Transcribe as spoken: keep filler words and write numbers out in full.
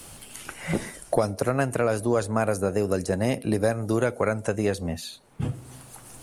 Quan trona entre les dues mares de Déu del gener, l'hivern dura quaranta dies més.